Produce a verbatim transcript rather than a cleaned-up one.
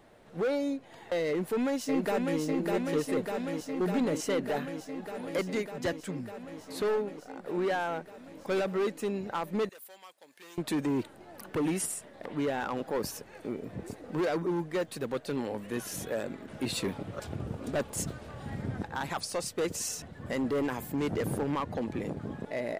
we information gathering will be a shed jatum. So we are collaborating. I've made a formal complaint to the police. We are on course. We, are, we will get to the bottom of this um, issue. But I have suspects, and then I've made a formal complaint. Uh,